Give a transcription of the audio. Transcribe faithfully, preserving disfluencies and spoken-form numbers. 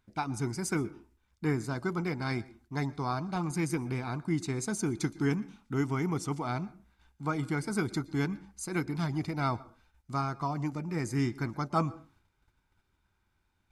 tạm dừng xét xử. Để giải quyết vấn đề này, ngành tòa án đang xây dựng đề án quy chế xét xử trực tuyến đối với một số vụ án. Vậy việc xét xử trực tuyến sẽ được tiến hành như thế nào? Và có những vấn đề gì cần quan tâm?